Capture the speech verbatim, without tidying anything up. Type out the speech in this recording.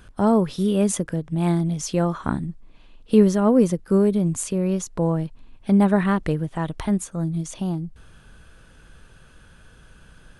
Oh, he is a good man, is Johann. He was always a good and serious boy, and never happy without a pencil in his hand.